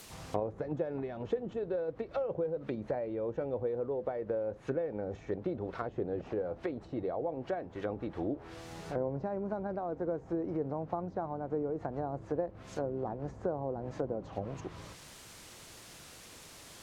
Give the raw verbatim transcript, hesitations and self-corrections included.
好，三战两胜制的第二回合的比赛，由上个回合落败的 Slay 呢选地图，他选的是废弃瞭望站这张地图。哎，我们现在荧幕上看到的这个是一点钟方向哦，那这有一闪电啊 ，Slay 的蓝色和蓝色的重组。